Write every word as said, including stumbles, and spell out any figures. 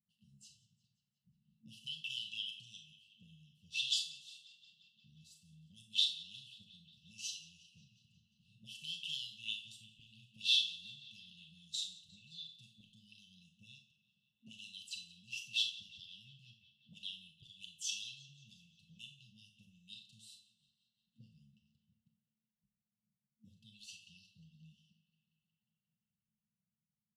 Nach Frankreich war der Faschismus, die es vom Römischen Reich und dem Dreißigreich gab. Nach Frankreich das mit politischen Machtbalance und der kulturelle Realität war die nationalistische Propaganda mit einem provinzialen und welterweiteren Mythos verwandelt. Und da ist die Gleichung